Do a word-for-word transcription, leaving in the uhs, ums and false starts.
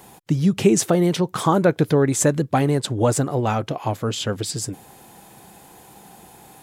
The U K's Financial Conduct Authority said that Binance wasn't allowed to offer services in